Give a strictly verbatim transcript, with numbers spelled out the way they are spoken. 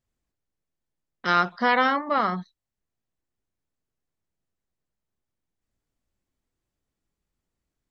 Ah, caramba.